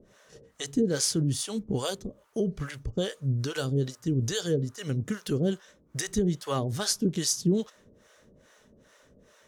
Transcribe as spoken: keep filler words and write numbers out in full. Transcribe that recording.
était la solution pour être au plus près de la réalité ou des réalités même culturelles des territoires. Vaste question.